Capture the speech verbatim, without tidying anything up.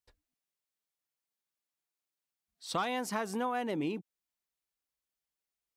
Science has no enemy,